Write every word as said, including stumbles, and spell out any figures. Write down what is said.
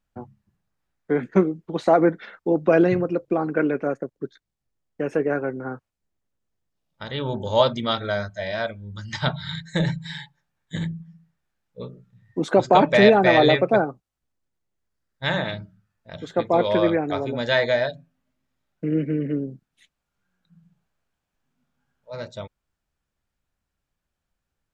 हाँ, फिर वो साबिर वो पहले ही मतलब प्लान कर लेता है सब कुछ, कैसे क्या करना है। अरे वो बहुत दिमाग लगाता है यार वो बंदा। वो- उसका उसका पार्ट थ्री पह, आने वाला है पहले पता प, है। है यार, उसका फिर तो पार्ट थ्री भी और आने काफी वाला है। मजा आएगा यार। हम्म हम्म हम्म। बहुत अच्छा।